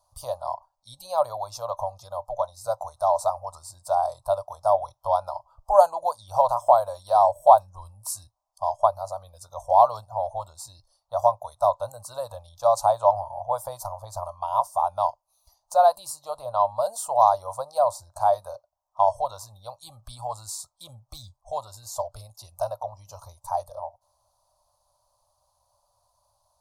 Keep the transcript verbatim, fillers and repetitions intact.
片哦，一定要留维修的空间哦，不管你是在轨道上或者是在它的轨道尾端哦，不然如果以后它坏了要换轮子哦，换它上面的这个滑轮哦，或者是要换轨道等等之类的，你就要拆装哦，会非常非常的麻烦哦。再来第十九点哦，门锁啊有分钥匙开的，好，或者是你用硬币或者是硬币或者是手边简单的工具就可以开的哦。